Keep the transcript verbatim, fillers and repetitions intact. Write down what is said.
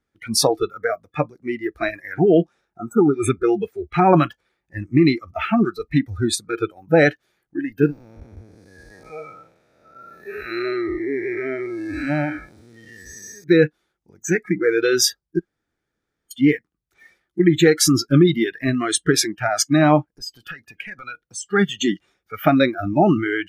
consulted about the public media plan at all until there was a bill before Parliament, and many of the hundreds of people who submitted on that really didn't. There, well, exactly where that is, yet. Willie Jackson's immediate and most pressing task now is to take to Cabinet a strategy for funding a non-merge